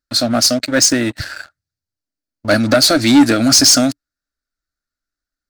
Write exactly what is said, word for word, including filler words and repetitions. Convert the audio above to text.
transformação que vai ser, vai mudar a sua vida, uma sessão